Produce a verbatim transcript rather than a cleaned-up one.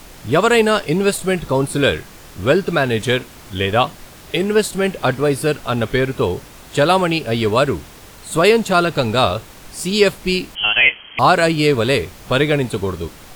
ఎవరైనా investment councillor, wealth manager లేదా investment advisor అన్న పేరుతో చలామణి అయ్యేవారు స్వయంచాలకంగా సిఎఫ్పి, ఆర్ఐఏ వలె పరిగణించకూడదు.